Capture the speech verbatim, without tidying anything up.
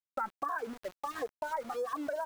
ตัดป้ายมีแต่ป้ายป้ายมันล้ำไปแล้ว